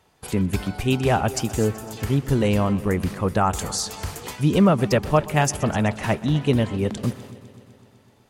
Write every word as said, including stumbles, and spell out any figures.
dem Wikipedia-Artikel Ripleon brevicaudatus. Wie immer wird der Podcast von einer K I generiert und